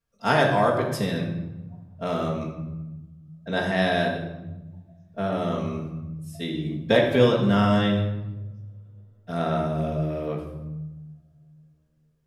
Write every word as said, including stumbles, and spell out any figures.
I had ARP at ten, um, and I had, um, let's see, Beckville at nine, uh